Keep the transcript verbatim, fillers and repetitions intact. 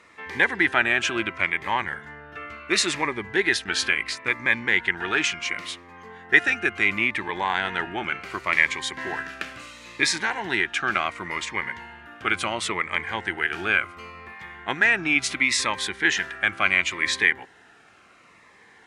Never be financially dependent on her. This is one of the biggest mistakes that men make in relationships. They think that they need to rely on their woman for financial support. This is not only a turnoff for most women, but it's also an unhealthy way to live. A man needs to be self-sufficient and financially stable.